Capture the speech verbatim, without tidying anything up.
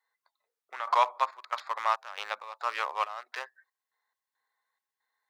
Una coppa fu trasformata in laboratorio volante